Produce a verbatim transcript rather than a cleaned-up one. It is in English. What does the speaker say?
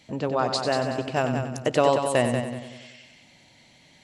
and to watch them become adults and